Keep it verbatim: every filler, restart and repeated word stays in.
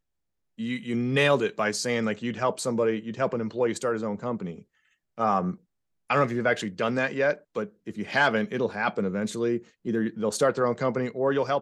you, you nailed it by saying like, you'd help somebody, you'd help an employee start his own company. Um, I don't know if you've actually done that yet, but if you haven't, it'll happen eventually. Either they'll start their own company or you'll help